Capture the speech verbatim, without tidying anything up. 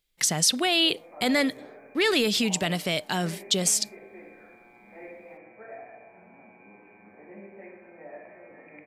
excess weight, and then really a huge benefit of just